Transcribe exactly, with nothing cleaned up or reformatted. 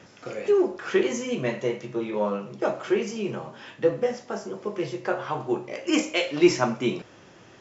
You crazy mentality people you all. You are crazy you know. The best part Singapore play World Cup how good. At least at least something.